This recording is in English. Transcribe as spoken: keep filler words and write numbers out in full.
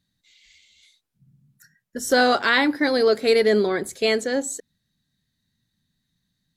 So I'm currently located in Lawrence, Kansas.